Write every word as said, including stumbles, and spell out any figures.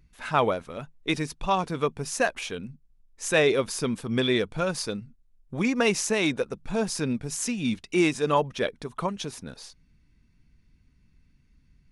However, it is part of a perception, say of some familiar person. We may say that the person perceived is an object of consciousness.